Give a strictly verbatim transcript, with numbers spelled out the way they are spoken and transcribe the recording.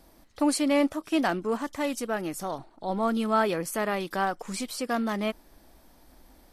통신은 터키 남부 하타이 지방에서 어머니와 열 살 아이가 구십 시간 만에